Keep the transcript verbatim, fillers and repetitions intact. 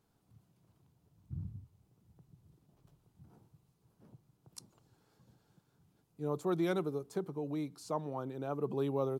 You know, toward the end of a typical week, someone inevitably, whether